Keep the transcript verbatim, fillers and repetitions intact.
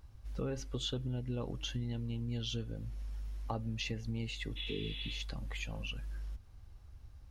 To jest potrzebne dla uczynienia mnie nieżywym, abym się zmieścił do jakichś tam książek.